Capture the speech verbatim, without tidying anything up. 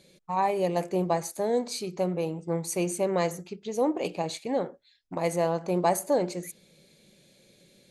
Ai, ela tem bastante também. Não sei se é mais do que Prison Break, acho que não. Mas ela tem bastante, assim.